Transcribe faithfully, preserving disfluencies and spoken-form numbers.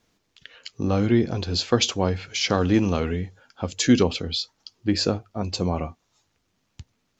Lowry and his first wife Charlene Lowry have two daughters, Lisa and Tamara.